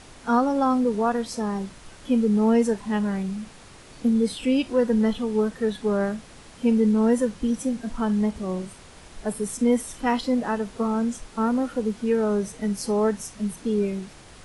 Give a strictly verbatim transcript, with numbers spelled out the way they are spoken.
All along the waterside came the noise of hammering. In the street where the metal workers were came the noise of beating upon metals, as the smiths fashioned out of bronze armor for the heroes and swords and spears.